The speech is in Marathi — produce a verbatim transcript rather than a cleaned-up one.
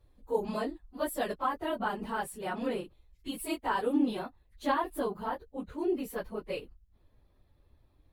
कोमल व सडपातळ बांधा असल्यामुळे तिचे तारुण्य चारचौघात उठून दिसत होते.